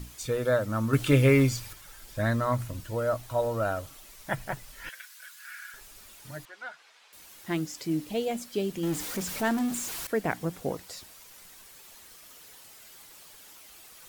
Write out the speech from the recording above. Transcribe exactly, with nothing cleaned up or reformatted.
say that. And I'm Ricky Hayes, signing off from Toyota, Colorado. Thanks to K S J D's Chris Clements for that report.